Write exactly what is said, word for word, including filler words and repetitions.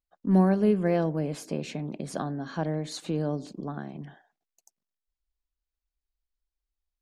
Morley railway station is on the Huddersfield Line.